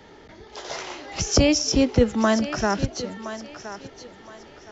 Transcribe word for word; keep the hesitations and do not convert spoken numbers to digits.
все сиды в майнкрафте